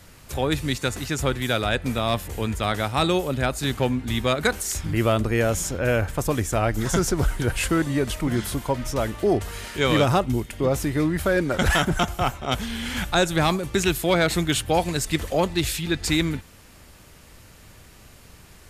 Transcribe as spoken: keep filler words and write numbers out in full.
freue ich mich, dass ich es heute wieder leiten darf und sage Hallo und herzlich willkommen, lieber Götz. Lieber Andreas, äh, was soll ich sagen? Es ist immer wieder schön, hier ins Studio zu kommen und zu sagen, oh, Jawohl. Lieber Hartmut, du hast dich irgendwie verändert. Also wir haben ein bisschen vorher schon gesprochen, es gibt ordentlich viele Themen,